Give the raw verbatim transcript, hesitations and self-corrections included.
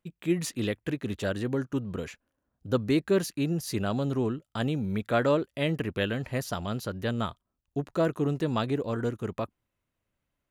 the kids electric rechargeable toothbrush, the bakers dozen cinnamon role आनी मिकाडोज यॅण्ट repellent हें सामान सध्या ना, उपकार करून तें मागीर ऑर्डर करपाक